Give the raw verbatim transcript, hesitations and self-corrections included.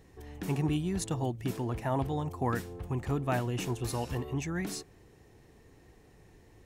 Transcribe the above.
and can be used to hold people accountable in court when code violations result in injuries,